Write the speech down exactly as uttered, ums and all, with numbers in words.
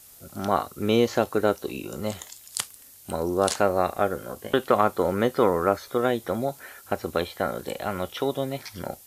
まあ、名作だというね、まあ、噂があるので。それと、あと、メトロラストライトも発売したので、あの、ちょうどね、の